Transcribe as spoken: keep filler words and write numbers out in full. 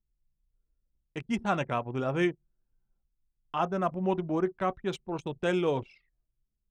Εκεί θα είναι κάπου. Δηλαδή, άντε να πούμε ότι μπορεί κάποιες προς το τέλος